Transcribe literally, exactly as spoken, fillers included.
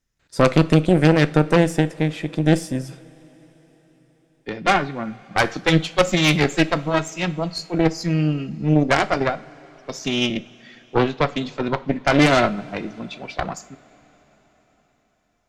Só que tem que ver, né? Tanta receita que a gente fica indeciso. Verdade, mano. Mas tu tem, tipo assim, receita boa assim, é bom tu escolher assim um, um lugar, tá ligado? Tipo assim, hoje eu tô a fim de fazer uma comida italiana. Aí eles vão te mostrar umas